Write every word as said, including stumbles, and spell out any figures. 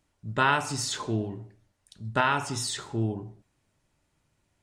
basisschool, basisschool